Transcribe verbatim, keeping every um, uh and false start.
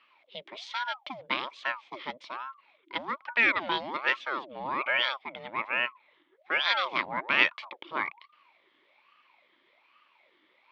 He proceeded to the banks of the Hudson, and looked about among the vessels moored or anchored in the river, for any that were about to depart.